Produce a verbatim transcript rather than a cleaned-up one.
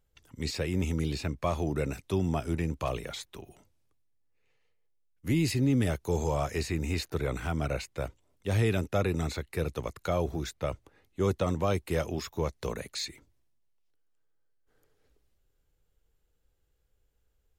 missä inhimillisen pahuuden tumma ydin paljastuu. Viisi nimeä kohoaa esiin historian hämärästä ja heidän tarinansa kertovat kauhuista, joita on vaikea uskoa todeksi.